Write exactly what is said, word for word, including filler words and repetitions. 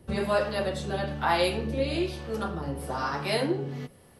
Wir wollten der Bachelorette eigentlich nur noch mal sagen,